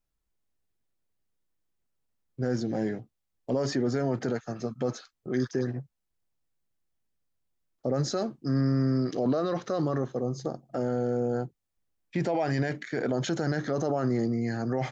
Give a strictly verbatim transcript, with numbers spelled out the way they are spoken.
لازم، ايوه. خلاص، يبقى زي ما قلت لك هنظبطها. وايه تاني؟ فرنسا. امم والله انا رحتها مره فرنسا. آه في طبعا هناك الانشطه هناك، لا طبعا يعني هنروح